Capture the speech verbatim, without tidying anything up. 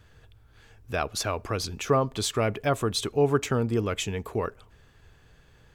That was how President Trump described efforts to overturn the election in court.